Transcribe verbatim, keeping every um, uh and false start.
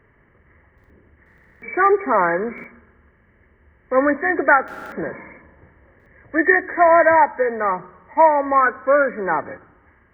Sometimes, when we think about Christmas, we get caught up in the Hallmark version of it.